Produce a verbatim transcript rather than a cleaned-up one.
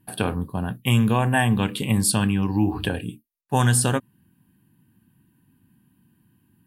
رفتار میکنن، انگار نه انگار که انسانی و روح داری. پورنستارا